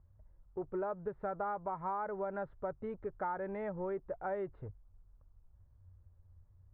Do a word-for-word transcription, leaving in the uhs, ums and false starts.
उपलब्ध सदाबहार वनस्पतिक कारणेँ होइत अछि।